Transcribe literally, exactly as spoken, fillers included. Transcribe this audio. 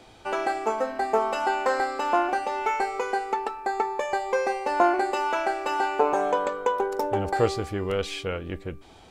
And of course, if you wish, uh, you could